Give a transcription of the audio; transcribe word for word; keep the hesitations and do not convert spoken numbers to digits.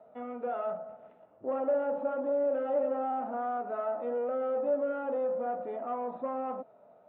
ولا سبيل إلى هذا إلا بمعرفة أوصاف